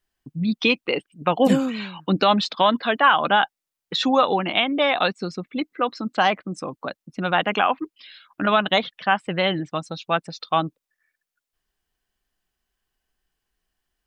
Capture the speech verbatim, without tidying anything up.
wie geht das? Warum? Ja. Und da am Strand halt auch, oder? Schuhe ohne Ende, also so Flipflops und zeigt und so. Gut, dann sind wir weitergelaufen und da waren recht krasse Wellen, es war so ein schwarzer Strand.